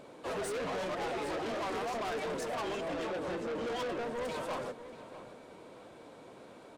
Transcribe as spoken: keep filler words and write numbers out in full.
Você falou, você falou, entendeu?